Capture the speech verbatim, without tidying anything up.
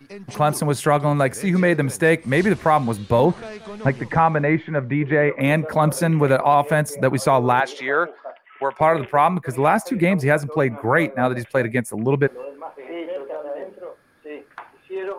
Clemson was struggling. Like, see who made the mistake. Maybe the problem was both. Like the combination of D J and Clemson with an offense that we saw last year were part of the problem, because the last two games he hasn't played great now that he's played against a little bit